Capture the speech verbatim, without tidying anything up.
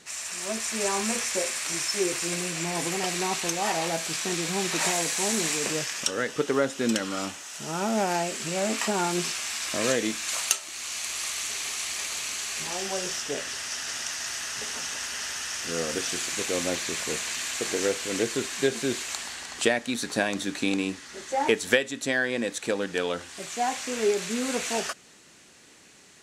Let's see, I'll mix it and see if we need more. We're going to have an awful lot. I'll have to send it home to California with you. All right, put the rest in there, Ma. All right, here it comes. All righty. Don't waste it. Oh, this is, look how nice this is. Put the rest in. This is, this is Jackie's Italian zucchini. It's, it's vegetarian, it's killer diller. It's actually a beautiful